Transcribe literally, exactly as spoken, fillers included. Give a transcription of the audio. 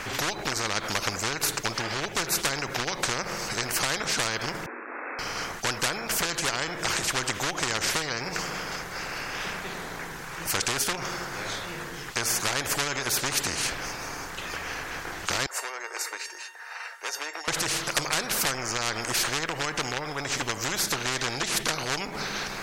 Gurkensalat machen willst und du hobelst deine Gurke in feine Scheiben und dann fällt dir ein, ach, ich wollte die Gurke ja schälen. Verstehst du? Ist Reihenfolge ist wichtig. Reihenfolge ist wichtig. Deswegen möchte ich am Anfang sagen, ich rede heute Morgen, wenn ich über Wüste rede, nicht darum,